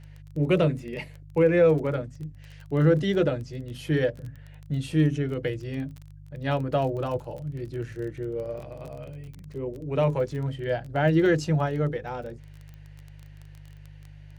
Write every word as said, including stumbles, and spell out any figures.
五个等级，我列了五个等级。我说第一个等级，你去你去这个北京，你要么到五道口，这就是这个这个五道口金融学院，反正一个是清华，一个是北大的。